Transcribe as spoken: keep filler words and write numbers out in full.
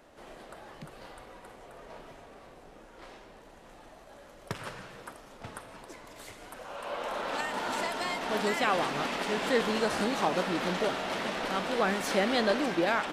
球下网了，其实这是一个很好的比分段啊！不管是前面的六比二，